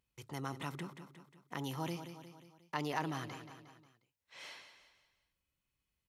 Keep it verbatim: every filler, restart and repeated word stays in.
Teď nemám pravdu? Ani hory, ani armády.